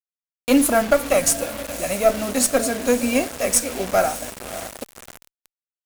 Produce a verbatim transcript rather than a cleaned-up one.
In front of text, यानी कि आप नोटिस कर सकते हो कि ये टेक्स्ट के ऊपर आ रहा है।